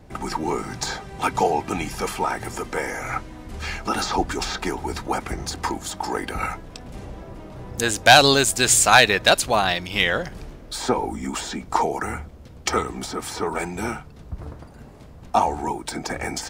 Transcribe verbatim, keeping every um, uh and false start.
With words, like all beneath the flag of the bear. Let us hope your skill with weapons proves greater. This battle is decided. That's why I'm here. So you seek quarter? Terms of surrender? Our roads into N C